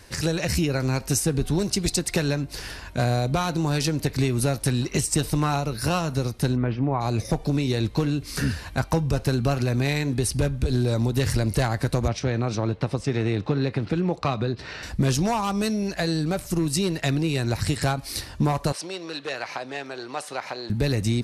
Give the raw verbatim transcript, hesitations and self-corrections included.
خلال الأخيرة نهار السبت وانت باش تتكلم آه بعد مهاجمتك لوزارة الاستثمار غادرت المجموعة الحكومية الكل قبة البرلمان بسبب المداخلة متاعك. بعد شوية نرجع للتفاصيل هذه الكل، لكن في المقابل مجموعة من المفروزين أمنيا الحقيقة معتصمين من البارح أمام المسرح البلدي